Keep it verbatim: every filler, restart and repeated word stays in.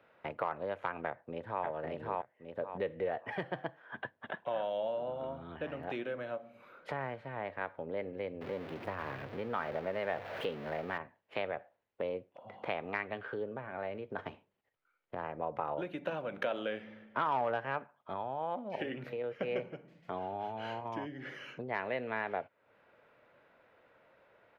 สมัยก่อนก็จะฟังแบบเมทัลอะไรอย่างเงี้ยแบบเดือดๆอ๋อเล่นดนตรีด้วยไหมครับใช่ใช่ครับผมเล่นเล่นเล่นกีตาร์นิดหน่อยแต่ไม่ได้แบบเก่งอะไรมากแค่แบบไปแถมงานกลางคืนบ้างอะไรนิดหน่อยใช่เบาๆเล่นกีตาร์เหมือนกันเลยเอาแล้วครับอ๋อโอเคโอเคอ๋อผมอยากเล่นมาแบบ